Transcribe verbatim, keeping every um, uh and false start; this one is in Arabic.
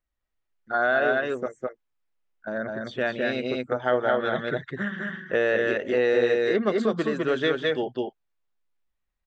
ايوه ايوه بالظبط. انا انا كنت كنت يعني يعني ايه، ايه، كنت كنت بحاول بحاول اعملها كده. اعملها كده. آه، آه، ي- آه، آه، ايه ايه المقصود المقصود بالازدواجيه في بالازدواجيه في الضوء؟ الضوء؟